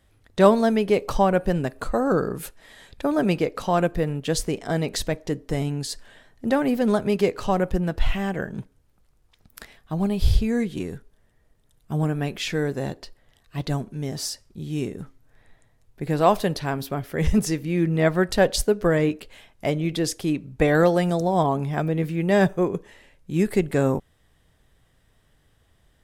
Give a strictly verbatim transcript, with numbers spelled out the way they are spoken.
Don't let me get caught up in the curve. Don't let me get caught up in just the unexpected things. And don't even let me get caught up in the pattern. I want to hear you. I want to make sure that I don't miss you. Because oftentimes, my friends, if you never touch the brake and you just keep barreling along, how many of you know you could go